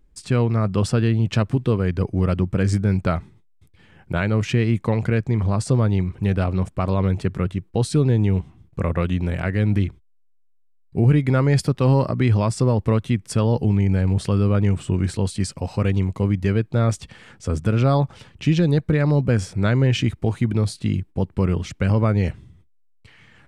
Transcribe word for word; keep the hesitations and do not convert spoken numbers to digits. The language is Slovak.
na dosadení Čaputovej do úradu prezidenta. Najnovšie i konkrétnym hlasovaním nedávno v parlamente proti posilneniu prorodinnej agendy. Uhrík namiesto toho, aby hlasoval proti celounijnému sledovaniu v súvislosti s ochorením covid devätnásť, sa zdržal, čiže nepriamo bez najmenších pochybností podporil špehovanie.